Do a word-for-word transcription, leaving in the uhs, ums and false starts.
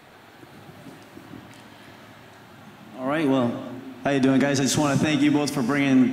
All right, well, how you doing, guys? I just want to thank you both for bringing